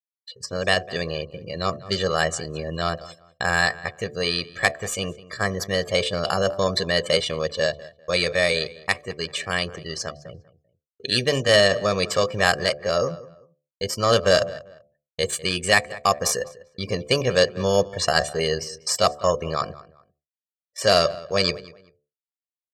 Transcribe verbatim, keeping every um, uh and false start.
Just without doing anything. You're not visualizing, you're not uh, actively practicing kindness meditation or other forms of meditation which are where you're very actively trying to do something. Even the when we're talking about let go, it's not a verb. It's the exact opposite. You can think of it more precisely as stop holding on. So when you